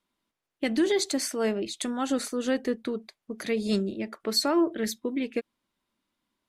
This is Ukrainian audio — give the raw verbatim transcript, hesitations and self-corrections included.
Я дуже щасливий, що можу служити тут, в Україні, як посол Республіки Корея.